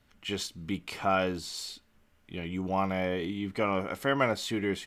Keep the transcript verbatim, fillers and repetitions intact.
just because, you know, you want to, you've got a, a fair amount of suitors